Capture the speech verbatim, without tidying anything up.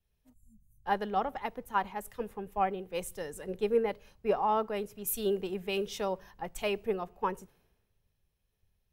Uh, the lot of appetite has come from foreign investors, and given that we are going to be seeing the eventual uh, tapering of quantity